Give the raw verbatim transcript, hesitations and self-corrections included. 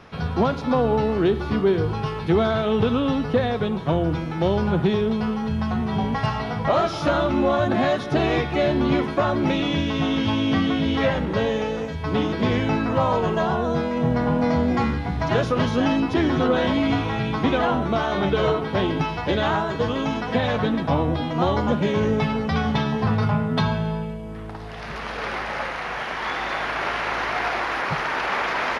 Once more, if you will, to our little cabin home on the hill. Oh, someone has taken you from me and left me here all alone. Just listen to the rain, beat on my window pane in our little cabin home on the hill.